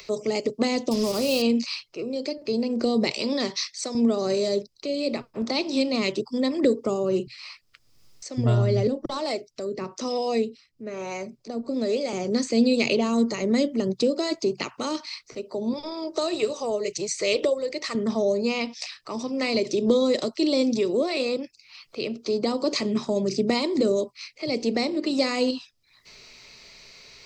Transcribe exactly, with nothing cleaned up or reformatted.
Được là được ba tuần rồi em, kiểu như các kỹ năng cơ bản nè, xong rồi ờ, cái động tác như thế nào chị cũng nắm được rồi, xong rồi là Vâng. lúc đó là tự tập thôi, mà đâu có nghĩ là nó sẽ như vậy đâu, tại mấy lần trước á chị tập á thì cũng tới giữa hồ là chị sẽ đu lên cái thành hồ nha, còn hôm nay là chị bơi ở cái len giữa em, thì em chị đâu có thành hồ mà chị bám được, thế là chị bám vô cái dây.